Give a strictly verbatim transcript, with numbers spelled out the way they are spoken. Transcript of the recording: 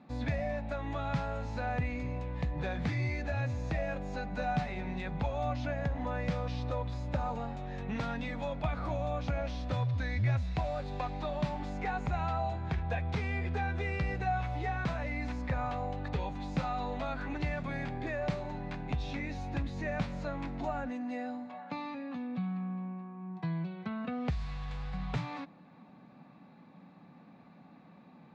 Светом озари, дави до сердца, дай мне, Боже мое, чтоб стало на него похоже, чтоб ты, Господь, потом сказал: таких Давидов я искал, кто в псалмах мне бы пел и чистым сердцем пламенел.